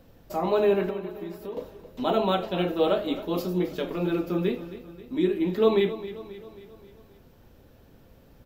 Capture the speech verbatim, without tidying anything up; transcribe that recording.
సామాన్యమైనటువంటి ఫీజుతో మన mart connect ద్వారా ఈ కోర్సెస్ మీకు చెప్పడం జరుగుతుంది. మీరు ఇంట్లో మీ